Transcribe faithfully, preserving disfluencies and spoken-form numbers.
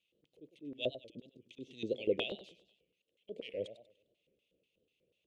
quickly what, what the solution is all about. Okay,